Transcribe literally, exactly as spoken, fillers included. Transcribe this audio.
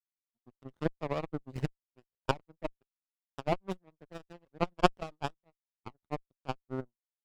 الخطة برضه إن عارف أنت حاجات مش منطقية كده، يروح مرجع اللعيبة على الخط بتاع الجون.